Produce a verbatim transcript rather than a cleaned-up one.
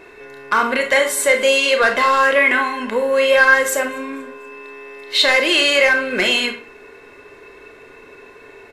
अमृतस्य देवधारणो भूयासं शरीरं मे